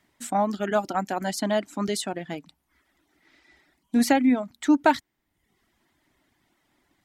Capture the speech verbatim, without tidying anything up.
défendre l'ordre international fondé sur les règles. Nous saluons tout parti